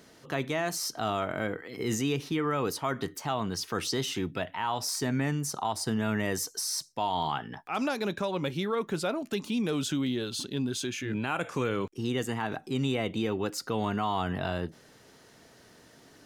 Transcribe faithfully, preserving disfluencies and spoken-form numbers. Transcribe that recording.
I guess, uh, is he a hero? It's hard to tell in this first issue, but Al Simmons, also known as Spawn. I'm not going to call him a hero because I don't think he knows who he is in this issue. Not a clue. He doesn't have any idea what's going on. Uh,